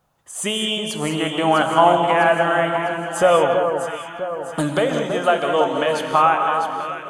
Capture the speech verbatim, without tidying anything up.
seeds when you're doing home gathering. So it's basically just like a little mesh pot.